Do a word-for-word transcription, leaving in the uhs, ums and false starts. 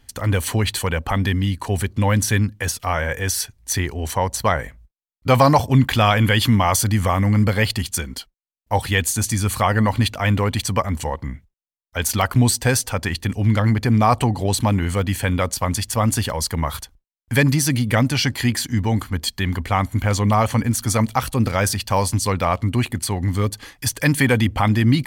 an der Furcht vor der Pandemie Covid neunzehn SARS C O V zwei. Da war noch unklar, in welchem Maße die Warnungen berechtigt sind. Auch jetzt ist diese Frage noch nicht eindeutig zu beantworten. Als Lackmustest hatte ich den Umgang mit dem NATO-Großmanöver Defender zwanzig zwanzig ausgemacht. Wenn diese gigantische Kriegsübung mit dem geplanten Personal von insgesamt achtunddreißigtausend Soldaten durchgezogen wird, ist entweder die Pandemie